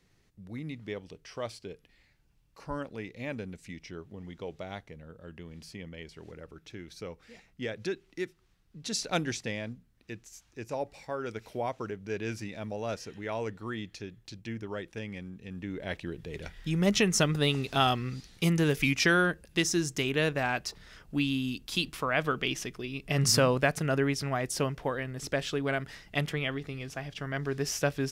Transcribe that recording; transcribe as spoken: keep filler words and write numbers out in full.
we need to be able to trust it currently and in the future when we go back and are, are doing C M As or whatever too. So yeah, yeah d- if just understand it's it's all part of the cooperative that is the M L S, that we all agree to to do the right thing and, and do accurate data. You mentioned something um, into the future. This is data that we keep forever, basically. And mm-hmm. so that's another reason why it's so important, especially when I'm entering everything, is I have to remember this stuff is